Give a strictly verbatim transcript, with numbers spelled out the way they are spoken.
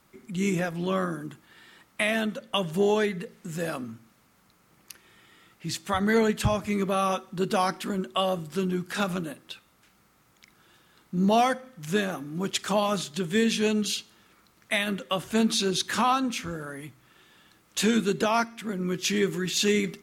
ye have learned, and avoid them. He's primarily talking about the doctrine of the new covenant. Mark them which cause divisions and offenses contrary to the doctrine which ye have received,